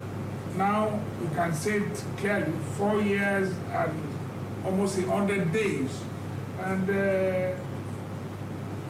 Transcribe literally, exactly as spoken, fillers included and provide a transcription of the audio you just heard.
Now we can say it clearly, four years and almost a hundred days. And uh,